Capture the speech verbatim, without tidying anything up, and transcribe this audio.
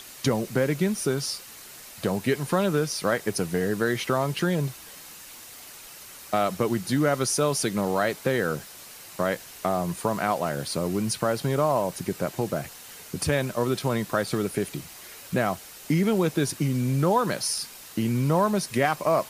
don't bet against this. Don't get in front of this, right? It's a very, very strong trend. Uh, but we do have a sell signal right there, right, um, from Outlier. So it wouldn't surprise me at all to get that pullback. The ten over the twenty, price over the fifty. Now, even with this enormous, enormous gap up